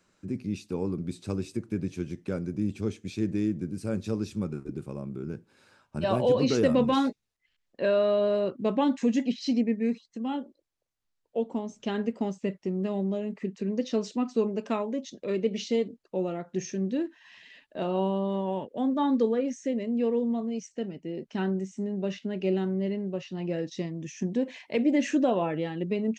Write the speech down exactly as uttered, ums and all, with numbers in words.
Dedi ki işte oğlum biz çalıştık dedi çocukken dedi hiç hoş bir şey değil dedi sen çalışma dedi falan böyle. Hani Ya bence o bu da işte baban yanlış. e, baban çocuk işçi gibi büyük ihtimal o kons kendi konseptinde onların kültüründe çalışmak zorunda kaldığı için öyle bir şey olarak düşündü. Ee, Ondan dolayı senin yorulmanı istemedi. Kendisinin başına gelenlerin başına geleceğini düşündü. E bir de şu da var yani benim